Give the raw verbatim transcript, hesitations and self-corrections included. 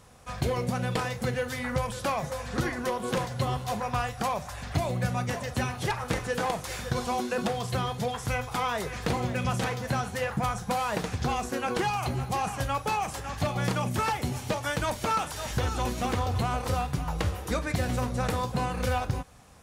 Wolf on the mic with the re-rub stuff. Re-rub stuff from over my cuff. How them I get it and can't get it off. Put on the post and post them eye. Count them a sight it as they pass by. Passing a car, passing a bus. Coming no flight, coming no fast. Get up to no parrot. You be get up to no parrot.